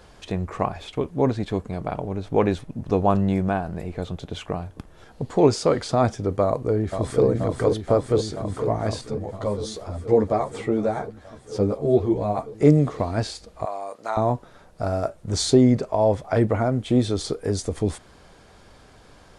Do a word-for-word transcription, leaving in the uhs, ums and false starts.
in Christ. What, what is he talking about? What is what is the one new man that he goes on to describe? Well, Paul is so excited about the fulfilling of God's purpose in Christ and what God's uh, brought about through that, so that all who are in Christ are now uh, the seed of Abraham. Jesus is the fulfillment.